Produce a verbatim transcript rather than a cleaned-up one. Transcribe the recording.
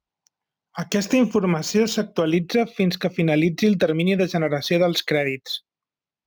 Aquesta informació s'actualitza fins que finalitzi el termini de generació dels crèdits.